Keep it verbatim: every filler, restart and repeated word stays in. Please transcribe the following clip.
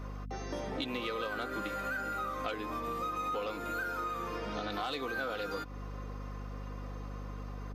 இன்னைக்கு எவ்வளோ வேணா குடி, அழு, புலம்பு, ஆனால் நாளைக்கு ஒழுங்கா வேலையை பார்க்கும்.